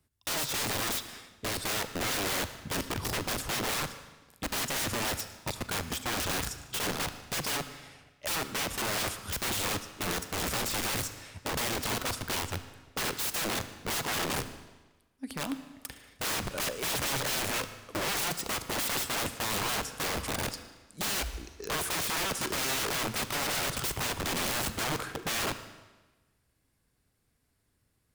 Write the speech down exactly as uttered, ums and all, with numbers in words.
Alles zoals weet wel waar je dat je goed bent voorbereid. Je bent even met advocaat bestuursrecht Sandra Pieter en ben vanaf gespecialiseerd in het innovatierecht en ben natuurlijk advocaten bij Stellen. Welkom. Dankjewel. Uh, eerst maar eens even, hoe ziet het proces van voorbereid eigenlijk uit? Ja, voorbereid uh, wordt uitgesproken door de rechtbank.